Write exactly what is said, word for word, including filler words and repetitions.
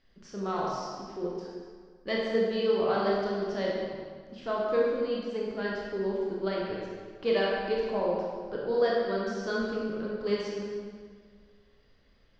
It's a mouse, he thought. That's the veal I left on the table. He felt perfectly disinclined to pull off the blanket, get up, get cold, but all at once something unpleasant